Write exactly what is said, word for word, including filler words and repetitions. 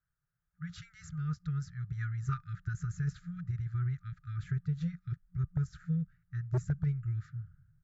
Reaching these milestones will be a result of the successful delivery of our strategy of purposeful and disciplined growth.